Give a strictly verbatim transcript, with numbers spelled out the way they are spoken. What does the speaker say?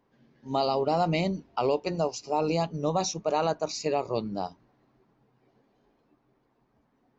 Malauradament, a l'Open d'Austràlia no va superar la tercera ronda.